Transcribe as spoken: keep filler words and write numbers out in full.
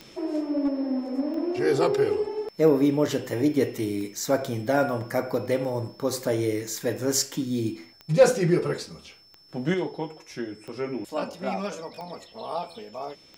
Že je zapelo. Evo vi možete vidjeti svakim danom kako demon postaje sve drskiji. Gdje si ti bio preksinoć? Pa bio kod kuće sa ženom. Sad mi možemo pomoći, polako je bak.